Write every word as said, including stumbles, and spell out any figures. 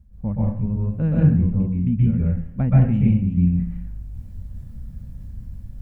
for something a little bit bigger by changing